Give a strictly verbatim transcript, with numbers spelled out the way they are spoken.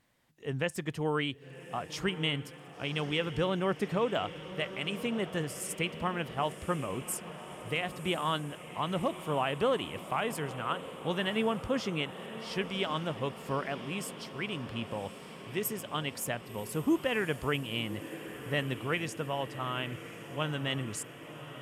investigatory uh, treatment. Uh, you know, we have a bill in North Dakota that anything that the State Department of Health promotes, they have to be on, on the hook for liability. If Pfizer's not, well, then anyone pushing it should be on the hook for at least treating people. This is unacceptable. So who better to bring in than the greatest of all time, one of the men who's